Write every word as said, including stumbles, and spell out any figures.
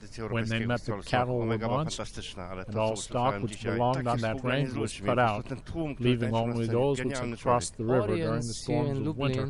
when they met the cattle of Mons, and all stock which belonged on that range was cut out, leaving only those which had crossed the river during the storms of winter.